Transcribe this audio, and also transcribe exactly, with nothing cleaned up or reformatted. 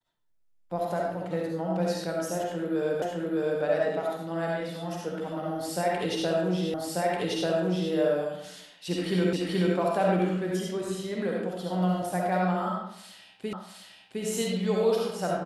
Portable complètement, parce que comme ça, je peux le, je peux le balader partout dans la maison, je peux le prendre dans mon sac, et je t'avoue, j'ai mon sac, et je t'avoue, j'ai euh, j'ai pris le, j'ai pris le portable le plus petit possible pour qu'il rentre dans mon sac à main. P C de bureau, je trouve ça